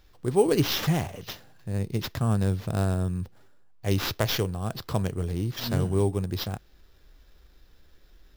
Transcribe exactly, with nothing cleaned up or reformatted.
We've already said uh, it's kind of um, a special night, it's comic relief, so mm. we're all going to be sat